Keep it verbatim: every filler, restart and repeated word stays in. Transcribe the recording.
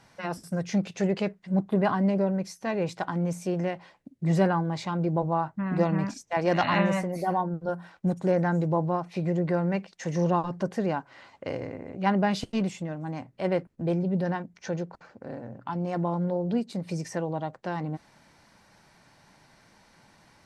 aslında çünkü çocuk hep mutlu bir anne görmek ister ya işte annesiyle güzel anlaşan bir baba Hı görmek hı. ister ya da annesini Evet. devamlı mutlu eden bir baba figürü görmek çocuğu rahatlatır ya. Ee, yani ben şeyi düşünüyorum hani evet belli bir dönem çocuk e, anneye bağımlı olduğu için fiziksel olarak da hani